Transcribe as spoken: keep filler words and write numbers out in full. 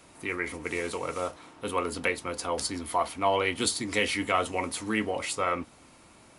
the original videos or whatever, as well as the Bates Motel Season five finale, just in case you guys wanted to rewatch them.